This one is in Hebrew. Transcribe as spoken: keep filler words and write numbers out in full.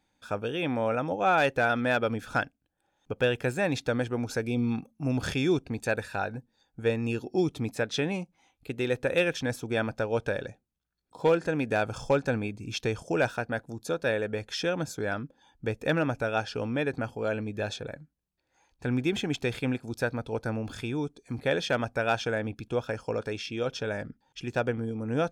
לחברים או למורה את המאה במבחן. בפרק הזה נשתמש במושגים מומחיות מצד אחד ונראות מצד שני כדי לתאר את שני סוגי המטרות האלה. כל תלמידה וכל תלמיד ישתייכו לאחת מהקבוצות האלה בהקשר מסוים בהתאם למטרה שעומדת מאחורי הלמידה שלהם. תלמידים שמשתייכים לקבוצת מטרות המומחיות הם כאלה שהמטרה שלהם היא פיתוח היכולות האישיות שלהם, שליטה במיומנויות